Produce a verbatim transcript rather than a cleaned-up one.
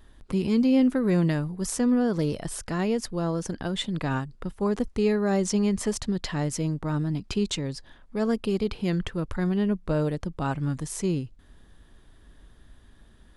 The Indian Varuna was similarly a sky as well as an ocean god before the theorizing and systematizing Brahmanic teachers relegated him to a permanent abode at the bottom of the sea.